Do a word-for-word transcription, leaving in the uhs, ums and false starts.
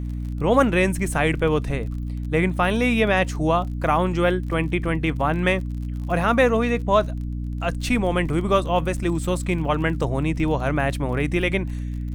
Roman Reigns की side पे वो थे। लेकिन फाइनली ये मैच हुआ crown jewel twenty twenty one में, और यहाँ पे रोहित एक बहुत अच्छी मोमेंट हुई, बिकॉज ऑब्वियसली उसोस की इन्वॉल्वमेंट तो होनी थी, वो हर मैच में हो रही थी, लेकिन